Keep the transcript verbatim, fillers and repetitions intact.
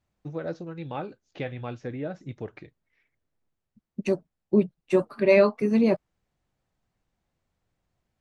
tú fueras un animal, ¿qué animal serías y por qué? Yo, uy, yo creo que sería